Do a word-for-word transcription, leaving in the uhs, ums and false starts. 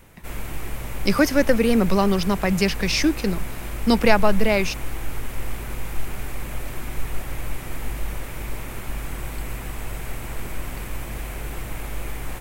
И хоть в это время была нужна поддержка Щукину, но при ободряющей